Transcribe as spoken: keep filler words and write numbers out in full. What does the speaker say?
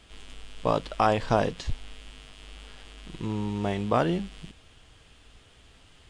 but I hide main body